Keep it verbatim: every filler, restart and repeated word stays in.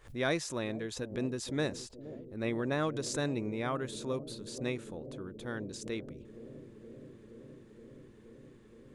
The Icelanders had been dismissed, and they were now descending the outer slopes of Snæfell to return to Stapi.